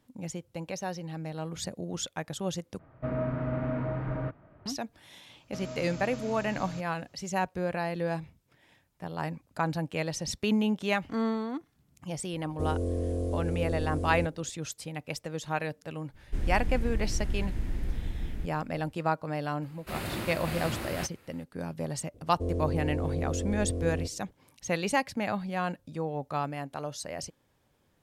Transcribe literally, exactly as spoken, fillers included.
Ja sitten kesäisinhän meillä on ollut se uusi, aika suosittu. Mm. Ja sitten ympäri vuoden ohjaan sisäpyöräilyä, tällainen kansankielessä spinningiä. Mm. Ja siinä mulla on mielellään painotus just siinä kestävyysharjoittelun järkevyydessäkin. Ja meillä on kiva, kun meillä on mukana sykeohjausta ja sitten nykyään vielä se wattipohjainen ohjaus myös pyörissä. Sen lisäksi me ohjaan joogaa meidän talossa ja